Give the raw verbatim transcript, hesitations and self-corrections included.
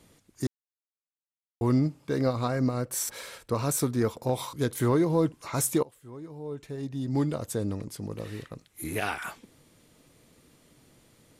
Deiner Heimat, da hast du dir auch jetzt vorgeholt, hast dir auch vorgeholt, hey, die Mundartsendungen zu moderieren. Ja.